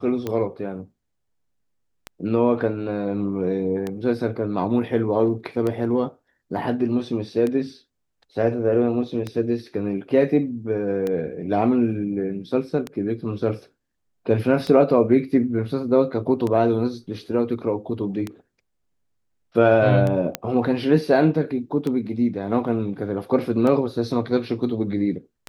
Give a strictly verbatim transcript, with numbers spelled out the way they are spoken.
خلص غلط يعني. ان هو كان آه، مسلسل كان معمول حلو قوي، الكتابة حلوة لحد الموسم السادس. ساعتها تقريبا الموسم السادس كان الكاتب آه، اللي عامل المسلسل كان بيكتب المسلسل، كان في نفس الوقت هو بيكتب المسلسل دوت ككتب عادي والناس تشتريها وتقرأ الكتب دي. مم. فهو ما كانش لسه أنتج الكتب الجديدة يعني، هو كان كانت الأفكار في دماغه بس لسه ما كتبش الكتب الجديدة.